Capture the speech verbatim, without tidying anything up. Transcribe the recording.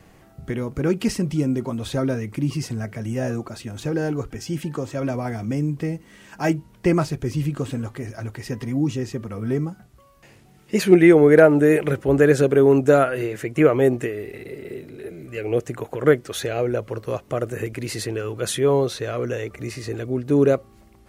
Pero, pero hoy, ¿qué se entiende cuando se habla de crisis en la calidad de educación? ¿Se habla de algo específico? ¿Se habla vagamente? ¿Hay temas específicos en los que, a los que se atribuye ese problema? Es un lío muy grande responder esa pregunta. Eh, efectivamente, el, el diagnóstico es correcto. Se habla por todas partes de crisis en la educación, se habla de crisis en la cultura.